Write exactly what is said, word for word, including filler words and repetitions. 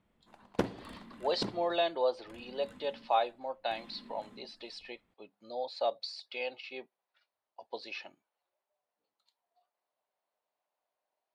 Westmoreland was re-elected five more times from this district with no substantive opposition.